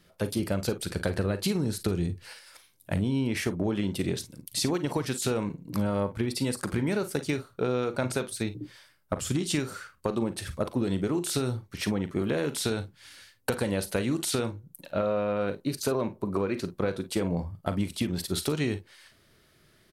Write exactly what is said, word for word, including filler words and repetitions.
такие концепции, как альтернативные истории, они еще более интересны. Сегодня хочется привести несколько примеров таких концепций, обсудить их, подумать, откуда они берутся, почему они появляются, как они остаются, и в целом поговорить вот про эту тему объективность в истории.